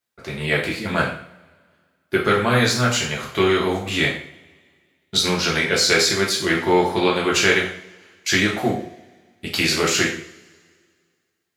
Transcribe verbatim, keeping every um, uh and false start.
та ніяких імен. Тепер має значення, хто його вб'є. Знуджений есесівець, у якого холоне вечеря, чи яку, який звершить